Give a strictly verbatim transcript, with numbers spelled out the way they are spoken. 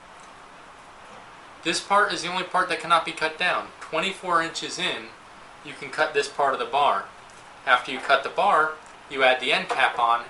This part is the only part that cannot be cut down. twenty-four inches in, you can cut this part of the bar. After you cut the bar, you add the end cap on